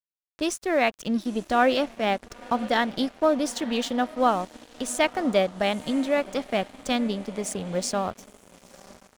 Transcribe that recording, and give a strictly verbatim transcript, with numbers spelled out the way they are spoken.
This direct inhibitory effect of the unequal distribution of wealth is seconded by an indirect effect tending to the same result.